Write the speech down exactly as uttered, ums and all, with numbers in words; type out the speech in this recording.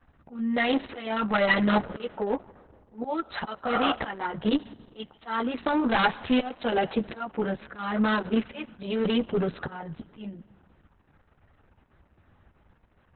उन्नाइस सय बयानब्बे को वो छकरेका लागि एकचालीसौं राष्ट्रिय चलचित्र पुरस्कारमा विशेष ज्युरी पुरस्कार जितिन्।